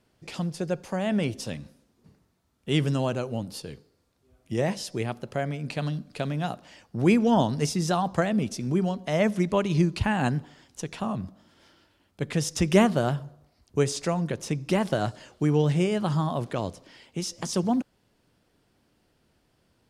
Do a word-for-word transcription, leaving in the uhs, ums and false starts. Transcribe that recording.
come to the prayer meeting, even though I don't want to. Yes, we have the prayer meeting coming coming up. We want, this is our prayer meeting, we want everybody who can to come. Because together, we're stronger. Together, we will hear the heart of God. It's, it's a wonderful